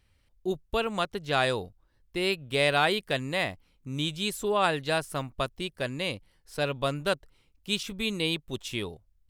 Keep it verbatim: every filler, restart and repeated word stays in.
उप्पर मत जाएओ ते गैहराई कन्नै निजी सोआल जां संपत्ती कन्नै सरबंधत किश बी नेईं पुच्छेओ।